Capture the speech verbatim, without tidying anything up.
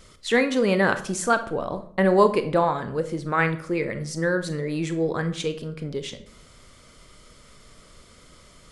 Strangely enough, he slept well, and awoke at dawn with his mind clear and his nerves in their usual unshaken condition.